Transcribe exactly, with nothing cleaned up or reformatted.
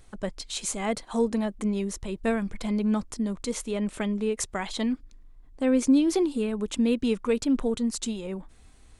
"But," she said, holding out the newspaper and pretending not to notice the unfriendly expression, "there is news in here which may be of great importance to you."